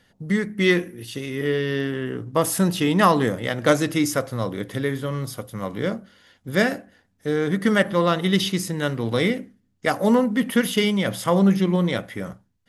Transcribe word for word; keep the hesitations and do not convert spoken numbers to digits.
büyük bir şey, e, basın şeyini alıyor. Yani gazeteyi satın alıyor, televizyonunu satın alıyor ve e, hükümetle olan ilişkisinden dolayı ya onun bir tür şeyini yap, savunuculuğunu yapıyor.